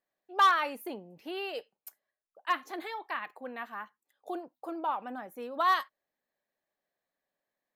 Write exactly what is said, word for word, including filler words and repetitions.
บายสิ่งที่อ่ะฉันให้โอกาสคุณนะคะคุณคุณบอกมาหน่อยซิว่า